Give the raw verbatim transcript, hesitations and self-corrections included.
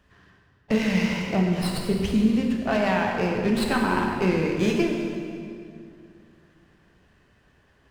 Øh, jamen, jeg synes, det er pinligt, og jeg øh, ønsker mig øh, ikke